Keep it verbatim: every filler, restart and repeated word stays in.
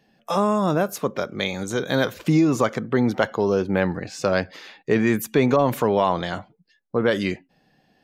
Oh, that's what that means. And it feels like it brings back all those memories. So it, it's been gone for a while now. What about you?